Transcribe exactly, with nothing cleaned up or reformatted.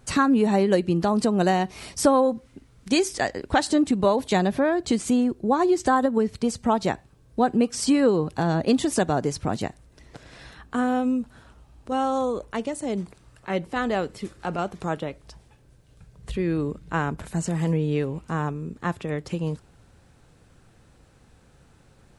參與喺裏邊當中嘅咧。So this question to both Jennifer to see why you started with this project. What makes you uh, interested about this project? Um, well, I guess I'd I'd found out th- about the project through um, Professor Henry Yu um, after taking